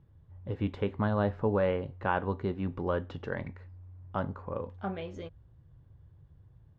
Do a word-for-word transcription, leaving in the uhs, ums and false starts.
If you take my life away, God will give you blood to drink. Unquote. Amazing.